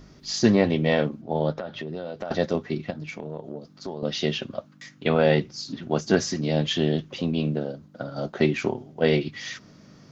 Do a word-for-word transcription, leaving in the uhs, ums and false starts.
四年里面，我大觉得大家都可以看得出我做了些什么，因为我这四年是拼命的，呃，可以说为